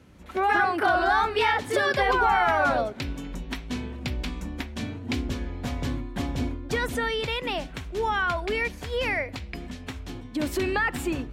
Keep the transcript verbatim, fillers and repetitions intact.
From Colombia to the world. Yo soy Irene. Wow, we're here. Yo soy Maxi.